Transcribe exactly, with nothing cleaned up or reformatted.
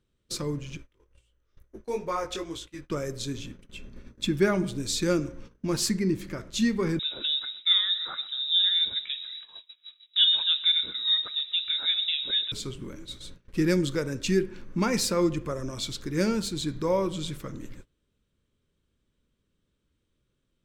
Saúde de todos. O combate ao mosquito Aedes aegypti. Tivemos, nesse ano, uma significativa redução. Essas doenças. Queremos garantir mais saúde para nossas crianças, idosos e famílias.